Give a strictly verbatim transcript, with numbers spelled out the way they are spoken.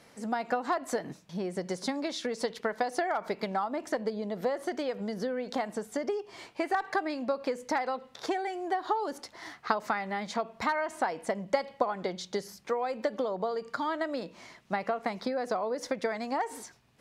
is Michael Hudson. He is a distinguished research professor of economics at the University of Missouri, Kansas City. His upcoming book is titled Killing the Host: How Financial Parasites and Debt Bondage Destroyed the Global Economy. Michael, thank you as always for joining us.